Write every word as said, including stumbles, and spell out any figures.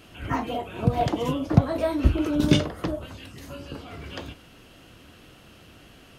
I don't know what it means, but I don't know.